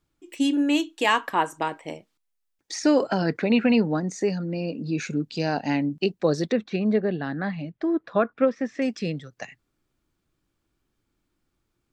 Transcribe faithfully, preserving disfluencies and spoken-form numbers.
Theme में क्या खास बात है? सो अ, ट्वेंटी ट्वेंटी वन से हमने ये शुरू किया एंड एक पॉजिटिव चेंज अगर लाना है तो थॉट प्रोसेस से ही चेंज होता है।